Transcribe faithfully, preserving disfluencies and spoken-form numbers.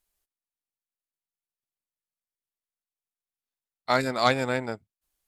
Aynen aynen aynen.